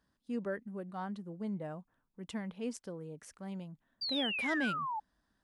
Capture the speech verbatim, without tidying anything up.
Hubert, who had gone to the window, returned hastily, exclaiming, "They are coming!"